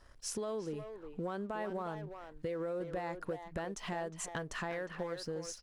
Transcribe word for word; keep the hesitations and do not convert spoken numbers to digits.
Slowly, one by one, they rode back with bent heads and tired horses,